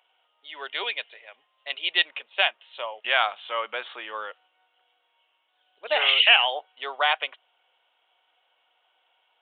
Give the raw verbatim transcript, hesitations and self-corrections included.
you were doing it to him, and he didn't consent, so... Yeah, so basically you're... What the hell? You're wrapping...